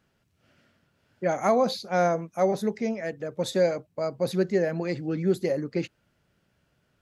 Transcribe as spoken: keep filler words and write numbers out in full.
Yeah, I was um, I was looking at the possi uh, possibility that M O H will use the allocation